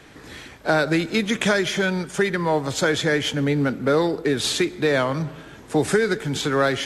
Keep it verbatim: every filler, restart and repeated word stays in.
Uh, the Education Freedom of Association Amendment Bill is set down for further consideration